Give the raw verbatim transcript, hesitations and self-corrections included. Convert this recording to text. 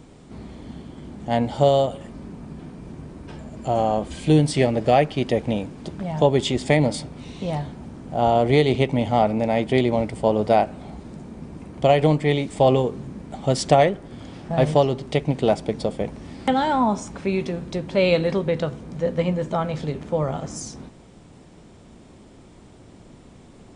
and her uh, fluency on the Gaiki technique, yeah. for which she's famous, yeah. uh, really hit me hard, and then I really wanted to follow that. But I don't really follow her style, right. I follow the technical aspects of it. Can I ask for you to, to play a little bit of the, the Hindustani flute for us?